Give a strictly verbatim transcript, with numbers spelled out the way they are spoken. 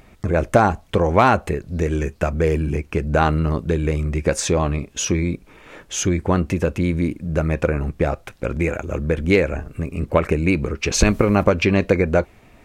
In realtà trovate delle tabelle che danno delle indicazioni sui, sui quantitativi da mettere in un piatto. Per dire, all'alberghiera, in qualche libro, c'è sempre una paginetta che dà